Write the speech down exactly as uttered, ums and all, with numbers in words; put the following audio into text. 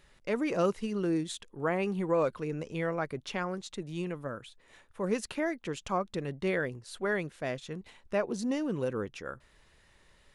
Every oath he loosed rang heroically in the ear like a challenge to the universe, for his characters talked in a daring, swearing fashion that was new in literature.